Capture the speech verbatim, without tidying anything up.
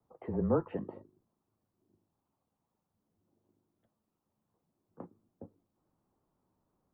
to the merchant.